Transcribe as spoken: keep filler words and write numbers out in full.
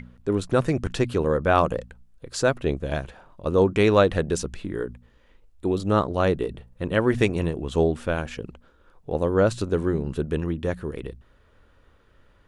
There was nothing particular about it, excepting that, although daylight had disappeared, it was not lighted, and everything in it was old-fashioned, while the rest of the rooms had been redecorated.